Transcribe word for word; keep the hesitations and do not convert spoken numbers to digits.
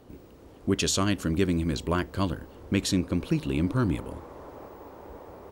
which aside from giving him his black color, makes him completely impermeable.